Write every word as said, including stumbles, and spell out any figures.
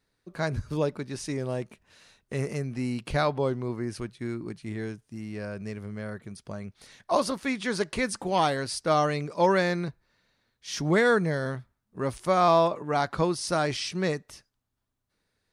kind of like what you see in like in, in the cowboy movies, what you what you hear the uh, Native Americans playing. Also features a kids choir starring Oren Schwerner, Rafael Rakosai Schmidt,